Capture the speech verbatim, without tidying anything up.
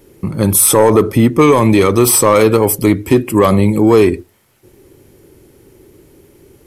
and saw the people on the other side of the pit running away.